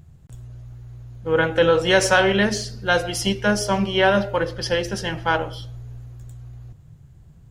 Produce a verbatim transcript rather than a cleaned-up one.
Durante los días hábiles, las visitas son guiadas por especialistas en faros.